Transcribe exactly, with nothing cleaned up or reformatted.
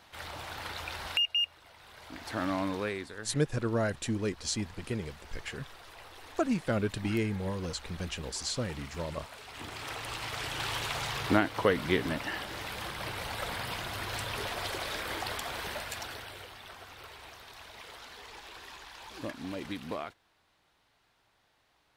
Turn on the laser. Smith had arrived too late to see the beginning of the picture, but he found it to be a more or less conventional society drama. Not quite getting it. Something might be blocked.